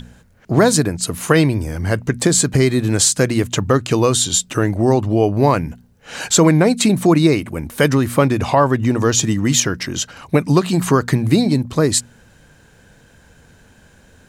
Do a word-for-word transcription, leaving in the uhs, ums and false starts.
Residents of Framingham had participated in a study of tuberculosis during World War One. So in nineteen forty-eight, when federally funded Harvard University researchers went looking for a convenient place